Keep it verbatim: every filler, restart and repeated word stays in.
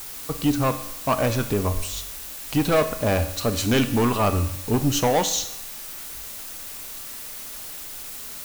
og GitHub og Azure DevOps. GitHub er traditionelt målrettet open source,